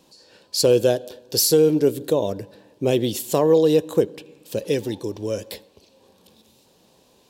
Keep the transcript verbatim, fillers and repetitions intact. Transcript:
so that the servant of God may be thoroughly equipped for every good work.